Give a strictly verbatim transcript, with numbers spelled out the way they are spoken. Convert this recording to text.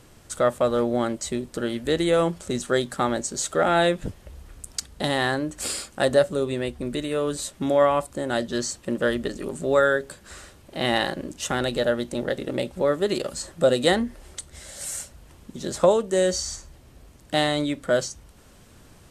Scarfather one two three video. Please rate, comment, subscribe, and I definitely will be making videos more often. I just been very busy with work and trying to get everything ready to make more videos. But again, you just hold this and you press